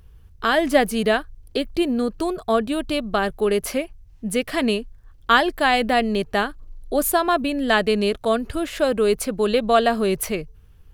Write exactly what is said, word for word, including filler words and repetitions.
Al Jazeera একটি নতুন audio tape বার করেছে, যেখানে আল কায়েদার নেতা ওসামা বিন লাদেনের কণ্ঠস্বর রয়েছে বলে বলা হয়েছে।